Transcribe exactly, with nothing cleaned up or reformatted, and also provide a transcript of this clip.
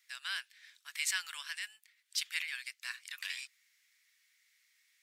다만 대상으로 하는 집회를 열겠다 이렇게. 네.